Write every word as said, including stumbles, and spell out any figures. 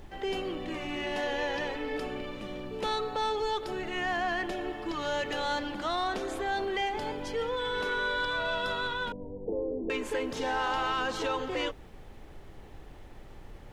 Tinh tuyền mang bao ước nguyện của đoàn con dâng lên Chúa. Vinh danh Cha trong tiếng